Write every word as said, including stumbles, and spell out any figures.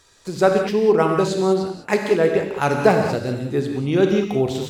تو زد چھ راؤنڈس مز اکہ لٹہ اردہ زدن ہندس بنیادی کورسس